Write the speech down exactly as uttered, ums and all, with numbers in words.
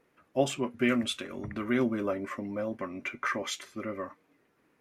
Also at Bairnsdale, the railway line from Melbourne to crossed the river.